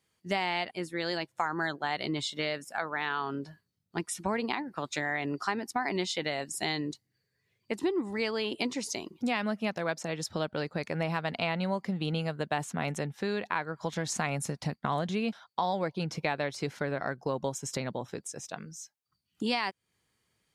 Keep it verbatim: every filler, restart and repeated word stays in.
that is really like farmer-led initiatives around like supporting agriculture and climate smart initiatives. And it's been really interesting. Yeah, I'm looking at their website. I just pulled up really quick. And they have an annual convening of the best minds in food, agriculture, science, and technology, all working together to further our global sustainable food systems. Yeah.